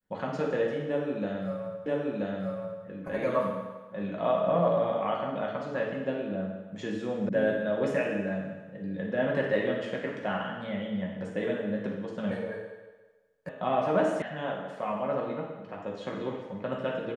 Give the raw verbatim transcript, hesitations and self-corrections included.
وخمسة وتلاتين ده ال ده ال حاجة ضخمة. باين ال اه اه اه على خم- خمسة وتلاتين ده ال مش الزوم، ده وسع ال ال- الدايمتر تقريبا، مش فاكر بتاع انهي عين يعني، بس تقريبا اللي انت بتبص من. ايوه ايوه. اه فبس احنا في عمارة طويلة بتاع تلتاشر دور، فقمت انا طلعت الدور